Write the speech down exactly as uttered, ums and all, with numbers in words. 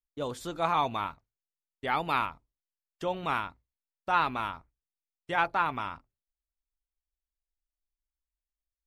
有四个号码：小码、中码、大码、加大码。